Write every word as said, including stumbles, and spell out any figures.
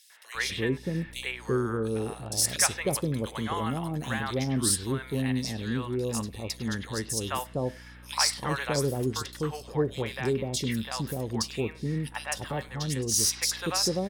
celebration. They were uh, discussing what's been going on on the ground in Jerusalem and Israel and the Palestinian territory itself. I started, I started, I was the first cohort way back in two thousand fourteen. At that time, there were just six of us.